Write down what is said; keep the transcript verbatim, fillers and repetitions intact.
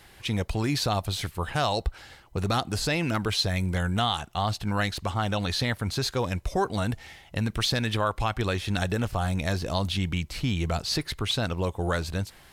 searching a police officer for help, with about the same number saying they're not. Austin ranks behind only San Francisco and Portland in the percentage of our population identifying as L G B T. About six percent of local residents